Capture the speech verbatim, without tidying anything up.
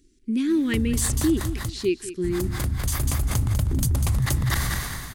"Now I may speak," she exclaimed.